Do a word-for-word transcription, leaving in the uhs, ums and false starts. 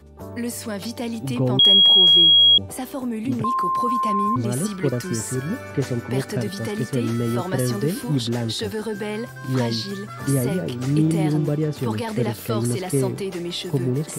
Le soin Vitalité Gold. Pantene Pro V. Sa formule unique aux provitamines les cible tous. Perte de vitalité, formation de fourche, cheveux rebelles, fragiles, secs et ternes. Pour garder la force et la santé de mes cheveux.